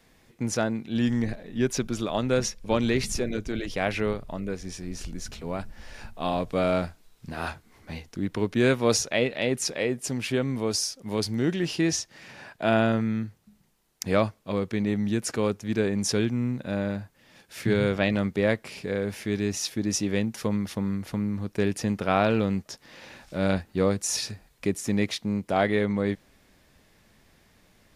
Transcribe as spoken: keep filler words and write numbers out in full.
sind, liegen jetzt ein bisschen anders. Wann letztes Jahr natürlich auch schon anders, ist, ist, ist klar. Aber nein, du, ich probiere was ein, ein, ein zum Schirmen, was, was möglich ist. Ähm, ja, aber bin eben jetzt gerade wieder in Sölden äh, für mhm. Wein am Berg, äh, für, das, für das Event vom, vom, vom Hotel Zentral. Und äh, ja, jetzt geht es die nächsten Tage mal